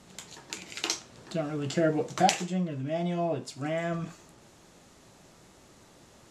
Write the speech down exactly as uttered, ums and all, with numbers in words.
Don't really care about the packaging or the manual. It's RAM.